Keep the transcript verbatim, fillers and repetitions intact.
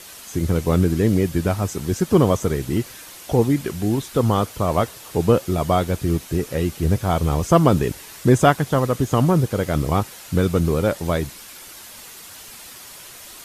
සිංහල ගුවන්විදුලියෙන් මේ දෙදහස් විසිතුන වසරේදී Covid booster මාත්‍රාවක් ඔබ ලබාගත යුත්තේ ඇයි කියන කාරණාව සම්බන්ධයෙන් මේ සාකච්ඡාවට අපි සම්බන්ධ කරගන්නවා මෙල්බන් නුවර වෛද්‍ය